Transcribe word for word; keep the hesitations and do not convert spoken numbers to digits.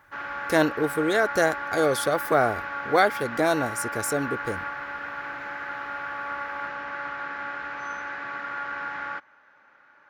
Kan Ofori-Atta ayɛ ɔsoafo a wahwɛ Ghana sikasɛm do pɛn.